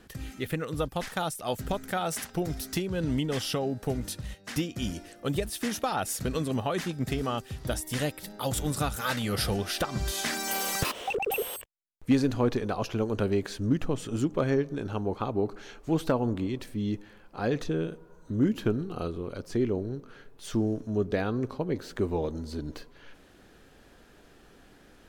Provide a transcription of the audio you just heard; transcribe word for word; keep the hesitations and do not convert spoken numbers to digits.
Ihr findet unseren Podcast auf podcast punkt themen show punkt de. Und jetzt viel Spaß mit unserem heutigen Thema, das direkt aus unserer Radioshow stammt. Wir sind heute in der Ausstellung unterwegs Mythos Superhelden in Hamburg-Harburg, wo es darum geht, wie alte Mythen, also Erzählungen, zu modernen Comics geworden sind.